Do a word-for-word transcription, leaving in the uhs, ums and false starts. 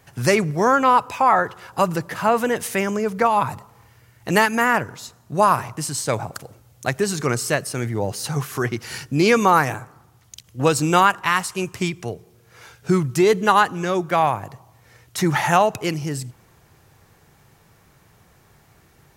They were not part of the covenant family of God. And that matters. Why? This is so helpful. Like, this is going to set some of you all so free. Nehemiah was not asking people who did not know God to help in his